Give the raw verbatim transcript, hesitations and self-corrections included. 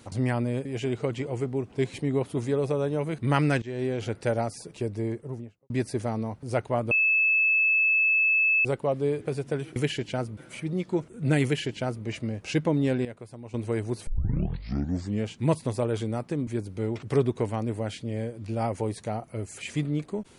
zmiany, jeżeli chodzi o wybór tych śmigłowców wielozadaniowych. Mam nadzieję, że teraz, kiedy również obiecywano zakłady, zakłady P Z L, wyższy czas w Świdniku, najwyższy czas byśmy przypomnieli jako samorząd województwa, że również mocno zależy na tym, więc był produkowany właśnie dla wojska w Świdniku.